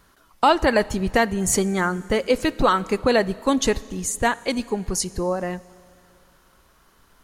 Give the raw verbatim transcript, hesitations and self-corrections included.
Oltre all'attività di insegnante effettuò anche quella di concertista e di compositore.